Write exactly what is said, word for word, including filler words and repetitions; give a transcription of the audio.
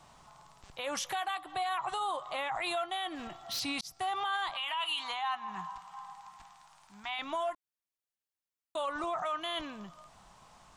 Euskarak behar du herri honen sistema eragilean. Memoriako lur honen